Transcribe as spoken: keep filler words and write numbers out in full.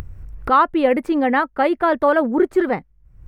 Copy அடிச்சீங்கன்னா கை கால் தோல உரிச்சிருவேன்.